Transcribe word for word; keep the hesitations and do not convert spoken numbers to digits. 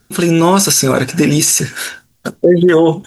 Eu falei, nossa senhora, que delícia. Até enviou.